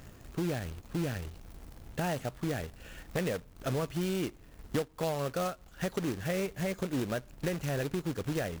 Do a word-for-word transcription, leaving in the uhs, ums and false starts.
ผู้ใหญ่ผู้ใหญ่ได้ครับผู้ใหญ่งั้นเดี๋ยวเอาว่าพี่ยกกองแล้วก็ให้คนอื่นให้ให้คนอื่นมาเล่นแทนแล้วก็พี่คุยกับผู้ใหญ่